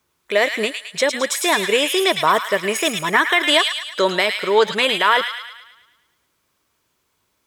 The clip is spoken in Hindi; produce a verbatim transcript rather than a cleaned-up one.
क्लर्क ने जब मुझसे अंग्रेजी में बात करने से मना कर दिया तो मैं क्रोध में लाल